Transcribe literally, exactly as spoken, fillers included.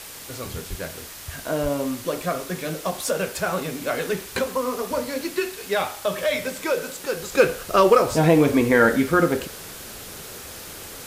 That sounds right, exactly. Um, like kind of like an upset Italian guy. Like, come on, what you did? Yeah, okay, that's good, that's good, that's good. Uh, what else? Now hang with me here. You've heard of a...